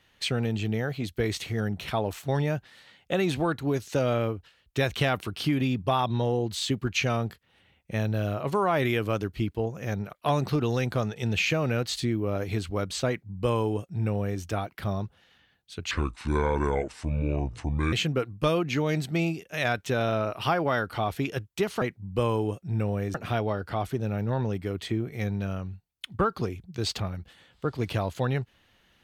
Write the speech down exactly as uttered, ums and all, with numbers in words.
He's an engineer. He's based here in California, and he's worked with uh, Death Cab for Cutie, Bob Mould, Superchunk, and uh, a variety of other people. And I'll include a link on in the show notes to uh, his website, bo noise dot com. So check that out for more information. But Bo joins me at uh, Highwire Coffee, a different Bo Noise Highwire Coffee than I normally go to in um, Berkeley this time, Berkeley, California.